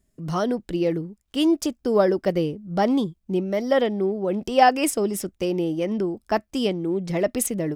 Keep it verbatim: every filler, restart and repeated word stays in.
ಭಾನುಪ್ರಿಯಳು ಕಿಂಚಿತ್ತೂ ಅಳುಕದೆ ಬನ್ನಿ ನಿಮ್ಮೆಲ್ಲರನ್ನೂ ಒಂಟಿಯಾಗೇ ಸೋಲಿಸುತ್ತೇನೆ ಎಂದು ಕತ್ತಿಯನ್ನು ಝಳಪಿಸಿದಳು